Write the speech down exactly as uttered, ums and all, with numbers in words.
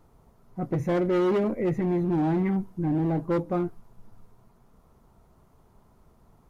A pesar de ello, ese mismo año ganó la Copa